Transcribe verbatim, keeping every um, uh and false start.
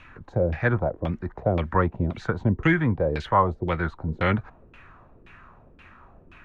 But, uh, ahead of that front, the cloud breaking up. So it's an improving day as far as the weather is concerned.